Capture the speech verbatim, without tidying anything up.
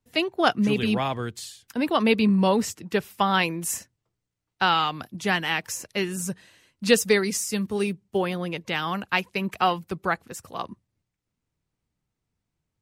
I think what Julia maybe Roberts. I think what maybe most defines um, Gen X is just very simply boiling it down. I think of The Breakfast Club.